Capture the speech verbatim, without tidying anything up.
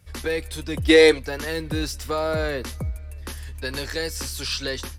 Back to the game, dein Ende ist weit. Deine Rest ist so schlecht,